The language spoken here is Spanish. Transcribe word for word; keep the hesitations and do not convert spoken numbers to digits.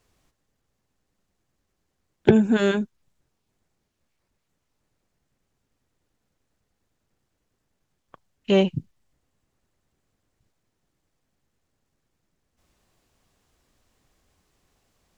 Ujú. ¿Qué?